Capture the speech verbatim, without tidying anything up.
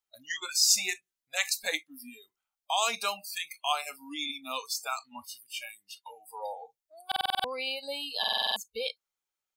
and you're going to see it next pay-per-view. I don't think I have really noticed that much of a change overall. Not really, uh, it's a bit